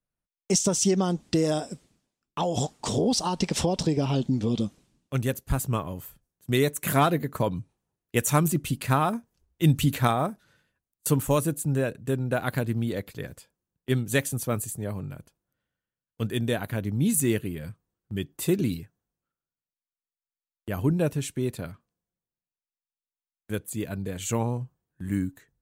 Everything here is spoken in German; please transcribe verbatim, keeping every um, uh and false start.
ist das jemand, der auch großartige Vorträge halten würde. Und jetzt pass mal auf. Ist mir jetzt gerade gekommen. Jetzt haben sie Picard in Picard zum Vorsitzenden der Akademie erklärt. Im sechsundzwanzigsten Jahrhundert. Und in der Akademieserie mit Tilly, Jahrhunderte später, wird sie an der Jean-Luc